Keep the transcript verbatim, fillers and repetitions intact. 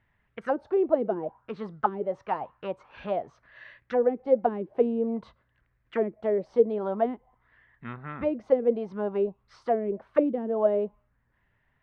It's not screenplay by, it's just by this guy. It's his. Directed by famed director Sidney Lumet. Mm-hmm. Big seventies movie starring Faye Dunaway,